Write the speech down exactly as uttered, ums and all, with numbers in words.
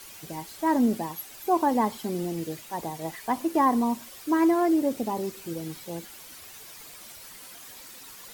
گشت در می‌بست. زغال در شومینه می‌ریخت و در رغبت گرما ملالی رو که بر او چیره می‌شد